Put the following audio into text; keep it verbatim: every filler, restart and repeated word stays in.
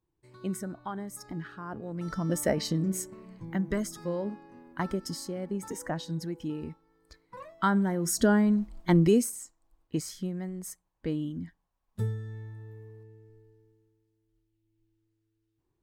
in some honest and heartwarming conversations. And best of all, I get to share these discussions with you. I'm Lael Stone, and this is Humans Being.